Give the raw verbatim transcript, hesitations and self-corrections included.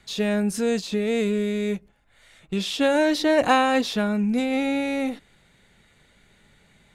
见自己，也深深爱上你。